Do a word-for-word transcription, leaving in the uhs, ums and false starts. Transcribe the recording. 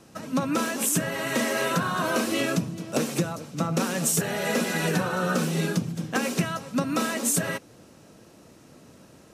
My mind set on you. I got my mind set on you. I got my mind set.